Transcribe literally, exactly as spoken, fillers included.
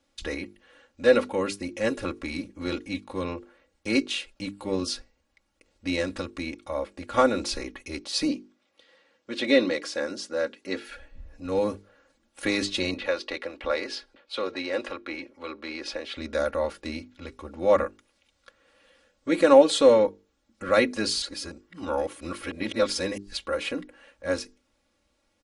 state, then of course the enthalpy will equal H equals the enthalpy of the condensate, H C, which again makes sense that if no phase change has taken place, so the enthalpy will be essentially that of the liquid water. We can also write this expression as